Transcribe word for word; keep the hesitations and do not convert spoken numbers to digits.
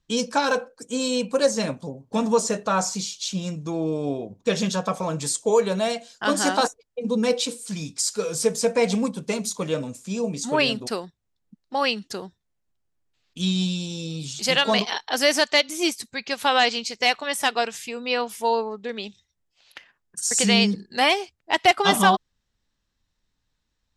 E, cara, e, por exemplo, quando você está assistindo, porque a gente já está falando de escolha, né? Quando você está Aham. assistindo Netflix, você, você perde muito tempo escolhendo um filme, escolhendo. Muito, muito. E, e Geralmente, quando. às vezes eu até desisto, porque eu falo, ah, gente, até começar agora o filme eu vou dormir. Porque daí, Sim. né? Até começar o. Aham.